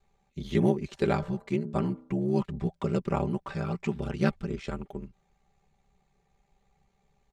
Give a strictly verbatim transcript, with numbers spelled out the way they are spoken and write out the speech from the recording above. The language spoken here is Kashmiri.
یمو اختلافو كِنۍ پنُن ٹوٹھ بُک کلب راونُک خیال چھُ واریاہ پریشان کُن۔